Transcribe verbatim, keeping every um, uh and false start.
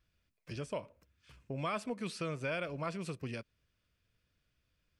Veja só. O máximo que o Suns era... O máximo que o Suns podia...